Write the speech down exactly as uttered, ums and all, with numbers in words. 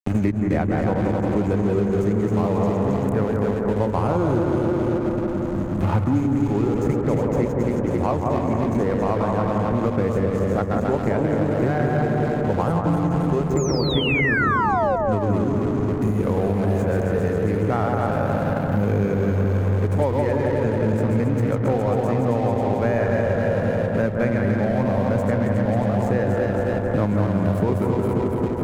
lidt mærkeligt op på et eller andet måde, jeg tænker meget over. Hvor meget har du egentlig gået og tænkt over teknik? Det er jo fra en til, jeg bare var her, og andre bag det, der er stor kærlighed. Hvor meget har du gået og tænkt over teknik? Jo, altså, det er jo klart. Jeg tror, vi alle som mennesker går og tænker over, hvad, hvad bringer i morgen, og hvad skal man i morgen, og især når man har fået